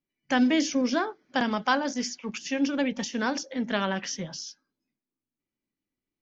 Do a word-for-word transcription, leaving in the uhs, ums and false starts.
També s'usa per a mapar les disrupcions gravitacionals entre galàxies.